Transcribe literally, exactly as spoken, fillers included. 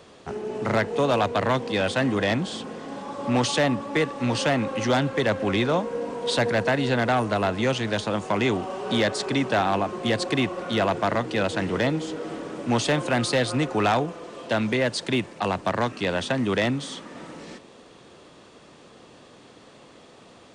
Rector de la parròquia de Sant Llorenç, mossèn, per, mossèn Joan Pere Pulido, secretari general de la diòcesi de Sant Feliu i, adscrita a la, i adscrit i a la parròquia de Sant Llorenç, mossèn Francesc Nicolau, també adscrit a la parròquia de Sant Llorenç,